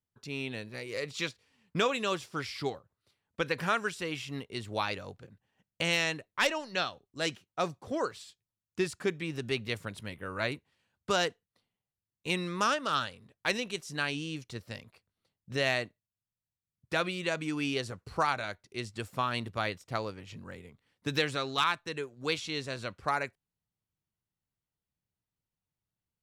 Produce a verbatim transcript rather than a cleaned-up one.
fourteen, and it's just nobody knows for sure. But the conversation is wide open. And I don't know. Like, of course, this could be the big difference maker, right? But in my mind, I think it's naive to think that W W E as a product is defined by its television rating. That there's a lot that it wishes as a product